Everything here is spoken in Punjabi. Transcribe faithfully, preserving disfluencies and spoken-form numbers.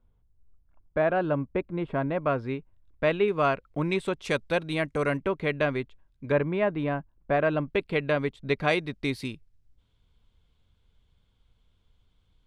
ਪੈਰਾਲੰਪਿਕ ਨਿਸ਼ਾਨੇਬਾਜ਼ੀ ਪਹਿਲੀ ਵਾਰ ਉੱਨੀ ਸੌ ਛਿਅੱਤਰ ਦੀਆਂ ਟੋਰੰਟੋ ਖੇਡਾਂ ਵਿੱਚ ਗਰਮੀਆਂ ਦੀਆਂ ਪੈਰਾਲੰਪਿਕ ਖੇਡਾਂ ਵਿੱਚ ਦਿਖਾਈ ਦਿੱਤੀ ਸੀ।